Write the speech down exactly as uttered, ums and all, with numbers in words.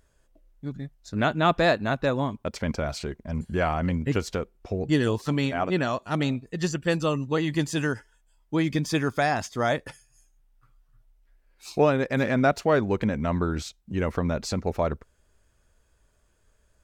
Okay. So not not bad, not that long. That's fantastic. And yeah, I mean, it, just to pull, you know, I mean, you know, I mean, it just depends on what you consider, what you consider fast, right? Well, and and, and that's why looking at numbers, you know, from that simplified approach